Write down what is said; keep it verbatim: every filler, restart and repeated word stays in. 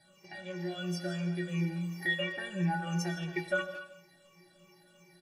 Everyone's going giving great effort and everyone's having a good job.